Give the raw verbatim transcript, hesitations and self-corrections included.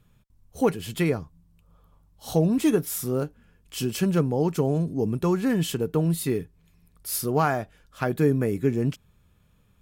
或者是这样，红这个词指称着某种我们都认识的东西，此外还对每个人